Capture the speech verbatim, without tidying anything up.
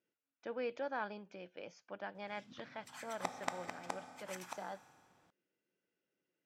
Dywedodd Alun Davies bod angen edrych eto ar y safonau wrth greu deddf.